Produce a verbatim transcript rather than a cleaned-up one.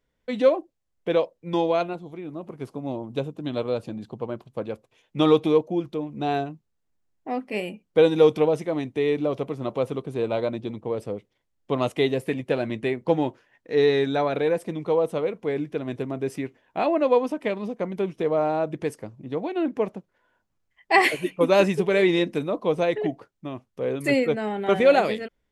y yo, pero no van a sufrir, ¿no? Porque es como, ya se terminó la relación, discúlpame por fallarte. No lo tuve oculto, nada. Ok. Pero en el otro, básicamente, la otra persona puede hacer lo que se le dé la gana y yo nunca voy a saber. Por más que ella esté literalmente, como eh, la barrera es que nunca voy a saber, puede literalmente el man decir, ah, bueno, vamos a quedarnos acá mientras usted va de pesca. Y yo, bueno, no importa. Así, cosas así súper evidentes, ¿no? Cosa de Cook. No, todavía me Sí, pre- no, no, prefiero no, la hay que B. ser.